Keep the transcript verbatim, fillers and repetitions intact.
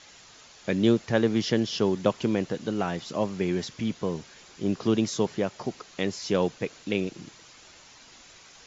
A new television show documented the lives of various people, including Sophia Cooke and Seow Peck Leng.